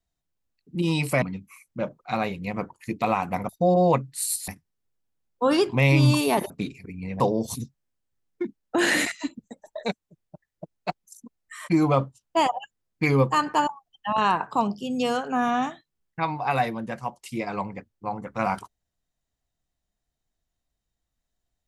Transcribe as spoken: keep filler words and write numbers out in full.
นี่แฟนแบบอะไรอย่างเงี้ยแบบคือตลาดดังก็โคตรอุ้ยแม่งพี่อยากจะปีอะไรอย่างเงี้ยโตคือแบบแต่คือแบบตามตลาดอะของกินเยอะนะทำอะไรมันจะท็อปเทียร์ลองจากลองจากตลาด